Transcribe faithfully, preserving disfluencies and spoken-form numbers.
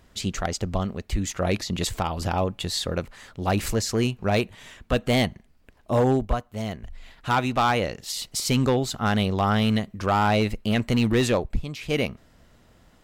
He tries to bunt with two strikes and just fouls out, just sort of lifelessly, right? But then, oh, but then, Javi Baez singles on a line drive. Anthony Rizzo pinch hitting.